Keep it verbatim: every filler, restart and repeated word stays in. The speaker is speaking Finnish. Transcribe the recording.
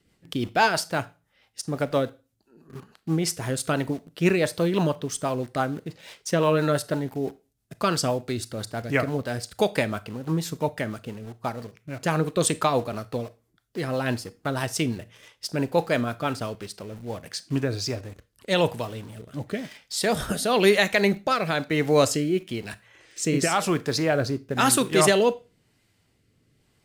päästä. Sitten mä katsoin, että mistähän jostain niin kuin kirjastoilmoitusta ollut, tai siellä oli noista niin kuin kansanopistoista ja kaikkea muuta, ja sitten Kokemäki, mutta missä on Kokemäki niin kartalla? Sehän on niin kuin tosi kaukana tuolla ihan länsi, mä lähden sinne. Sitten menin Kokemäen kansanopistolle vuodeksi. Mitä sä sieltä teit? Elokuvalinjalla. Okay. Se, se oli ehkä niin parhaimpia vuosia ikinä. Siis, te asuitte siellä sitten? Asuttiin niin, siellä lop...